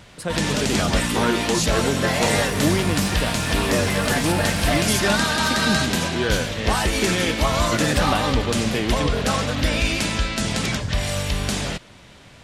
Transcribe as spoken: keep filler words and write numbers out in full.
사진분들이 남아있어요. 보이는 시장 그리고 여기가 치킨 중입니다. 예. 네, 치킨을 예전에 참 많이 먹었는데 요즘